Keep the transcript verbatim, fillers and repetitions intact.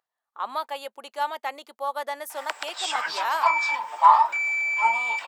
அம்மா கைய பிடிக்காம தண்ணிக்கு போகாதன்னு சொன்னா கேட்க மாட்டியா?